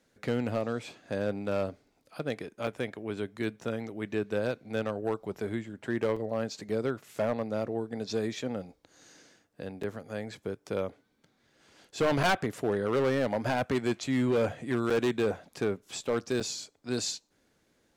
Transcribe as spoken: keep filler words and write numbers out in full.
coon hunters, and uh, I think it I think it was a good thing that we did that. And then our work with the Hoosier Tree Dog Alliance together, founding that organization and and different things. But uh, so I'm happy for you. I really am. I'm happy that you uh, you're ready to, to start this this